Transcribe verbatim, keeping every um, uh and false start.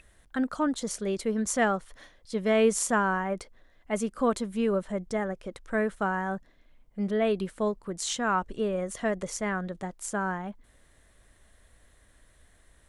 Unconsciously to himself, Gervase sighed as he caught a view of her delicate profile, and Lady Fulkwood's sharp ears heard the sound of that sigh.